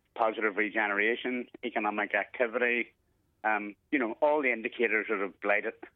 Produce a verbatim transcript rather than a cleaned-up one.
positive regeneration, economic activity, um, you know, all the indicators that have blighted